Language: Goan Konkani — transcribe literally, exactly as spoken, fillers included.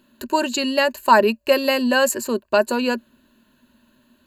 जोधपूर जिल्ल्यांत फारीक केल्लें लस सोदपाचो यत्न